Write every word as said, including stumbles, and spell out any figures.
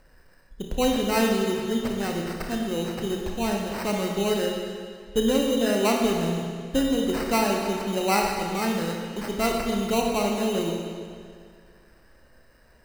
The poison ivy was reaching out its tendrils to entwine the summer border. The millionaire lumberman, thinly disguised as the Alaska miner, was about to engulf our Millie.